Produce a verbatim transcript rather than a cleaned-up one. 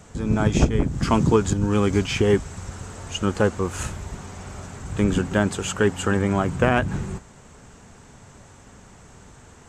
In nice shape, trunk lid's in really good shape. There's no type of things or dents or scrapes or anything like that.